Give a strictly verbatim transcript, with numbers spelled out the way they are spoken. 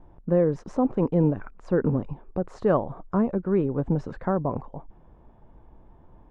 There's something in that, certainly, but still, I agree with Missus Carbuncle.